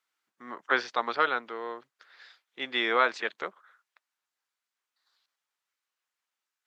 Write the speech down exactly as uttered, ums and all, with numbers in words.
Mm, Pues estamos hablando individual, ¿cierto?